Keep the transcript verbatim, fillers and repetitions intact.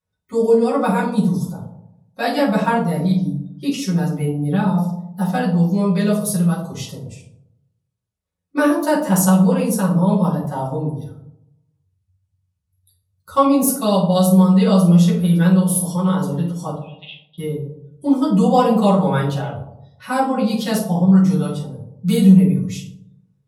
دو قلوها رو به هم میدوختن و اگر به هر دلیلی یکیشون از بین میرفت، نفر دوم بلافاصله باید کشته میشد. من حتی تصور این صحنه هم حالت تعهم میگیرم. کامینسکا بازمانده آزمایش پیوند استخوان و عضله تو خاطر داره که اونها دو بار این کار با من کردن. هر بار یکی از پاهام رو جدا کردن بدون بیهوشی.